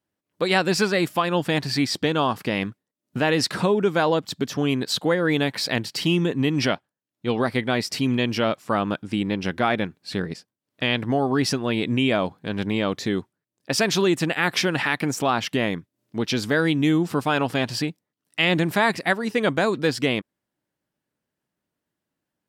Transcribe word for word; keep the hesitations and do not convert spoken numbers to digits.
But yeah, this is a Final Fantasy spin-off game that is co-developed between Square Enix and Team Ninja. You'll recognize Team Ninja from the Ninja Gaiden series. And more recently, Nioh and Nioh two. Essentially, it's an action hack-and-slash game, which is very new for Final Fantasy. And in fact, everything about this game